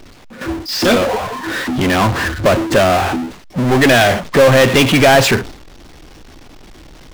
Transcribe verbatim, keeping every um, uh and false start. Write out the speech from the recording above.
So, you know, but uh, we're going to go ahead. Thank you guys for